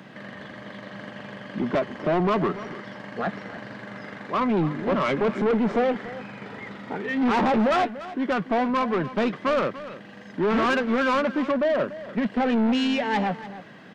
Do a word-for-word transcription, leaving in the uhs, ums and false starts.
You've got foam rubber. What? Well, I mean, what, know, what's, what did you say? You, I had what? You got foam rubber and fake fur. You're an, art, you're an artificial bear. You're telling me I have